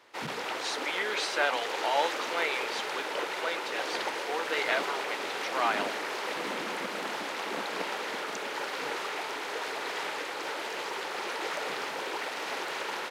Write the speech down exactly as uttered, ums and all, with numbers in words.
Speer settled all claims with the plaintiffs before they ever went to trial.